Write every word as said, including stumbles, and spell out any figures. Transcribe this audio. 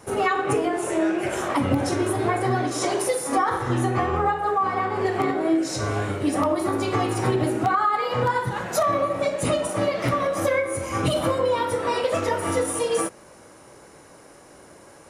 Now dancing. I bet you be surprised at when he shakes his stuff. He's a member of the Y down in the village. He's always lifting weights to keep his body buff. Jonathan takes me to concerts. He flew me out to Vegas just to see